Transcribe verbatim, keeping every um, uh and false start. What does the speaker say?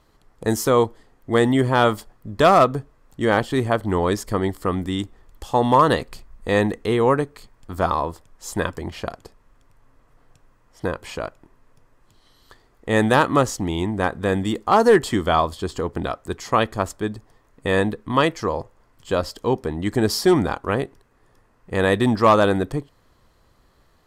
And so when you have dub, you actually have noise coming from the pulmonic and aortic valve snapping shut. Snap shut. And that must mean that then the other two valves just opened up. The tricuspid and mitral just opened. You can assume that, right? And I didn't draw that in the picture.